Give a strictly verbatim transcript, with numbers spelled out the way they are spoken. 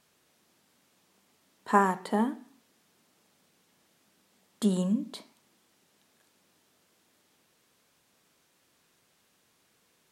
Pater dient